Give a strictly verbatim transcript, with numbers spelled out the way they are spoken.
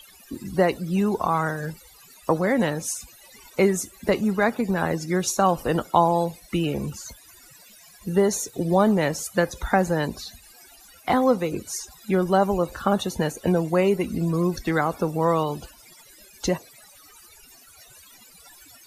that you are awareness is that you recognize yourself in all beings. This oneness that's present elevates your level of consciousness and the way that you move throughout the world to